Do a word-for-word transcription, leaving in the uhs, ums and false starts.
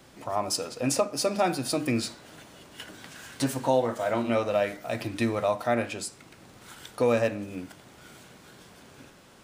promises. And so, sometimes if something's difficult or if I don't know that I, I can do it, I'll kind of just go ahead and